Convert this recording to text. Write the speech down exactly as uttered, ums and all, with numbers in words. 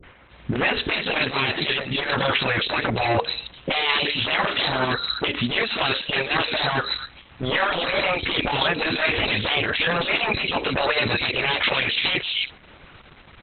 This piece of advice is universally applicable, and therefore it's useless, and therefore you're leading people, and this is dangerous, you're leading people to believe that they can actually teach